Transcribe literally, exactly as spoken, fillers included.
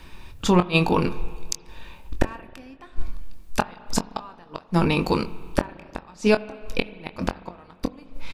sulla on niin kuin tärkeitä, tai sä oot ajatellut, että ne on niin kuin tärkeitä asioita ennen kuin tämä korona tuli,